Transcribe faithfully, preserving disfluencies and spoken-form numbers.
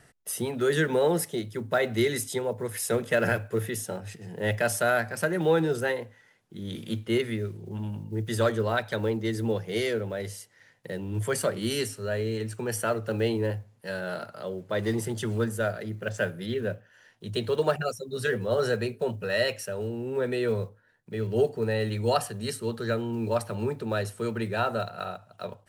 Sim, dois irmãos que, que o pai deles tinha uma profissão que era profissão, é, caçar, caçar demônios, né? E, e teve um, um episódio lá que a mãe deles morreram, mas é, não foi só isso. Daí eles começaram também, né? a- a- o pai dele incentivou eles a ir para essa vida. E tem toda uma relação dos irmãos, é bem complexa. Um, um é meio, meio louco, né? Ele gosta disso, o outro já não gosta muito, mas foi obrigado a,